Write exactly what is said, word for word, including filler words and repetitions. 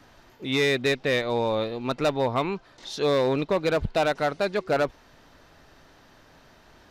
ये देते वो, मतलब वो हम उनको गिरफ्तार करते जो करप्ट